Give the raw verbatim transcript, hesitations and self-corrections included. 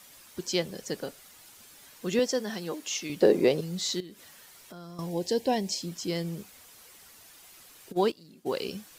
不见了。这个我觉得真的很有趣的原因是，呃，我这段期间我以为